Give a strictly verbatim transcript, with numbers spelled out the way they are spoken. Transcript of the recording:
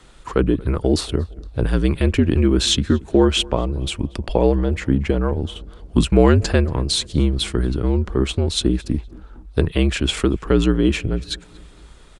credit in Ulster, and having entered into a secret correspondence with the parliamentary generals, was more intent on schemes for his own personal safety than anxious for the preservation of his